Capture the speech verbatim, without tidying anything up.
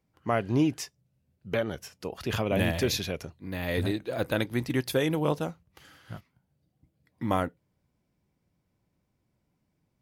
Maar niet Bennett, toch? Die gaan we daar nee. niet tussen zetten. Nee, nee. De, uiteindelijk wint hij er twee in de Vuelta. Ja. Maar